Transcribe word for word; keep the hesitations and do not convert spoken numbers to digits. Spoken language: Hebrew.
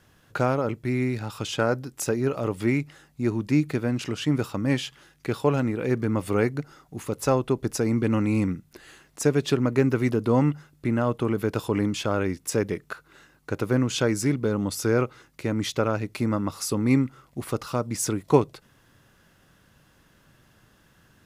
קר על פי החשד צעיר ערבי יהודי כבן שלושים וחמש ככל הנראה במברג ופצע אותו פצעים בינוניים. צוות של מגן דוד אדום פינה אותו לבית החולים שערי צדק. כתבנו שי זילבר מוסר כי המשטרה הקימה מחסומים ופתחה בסריקות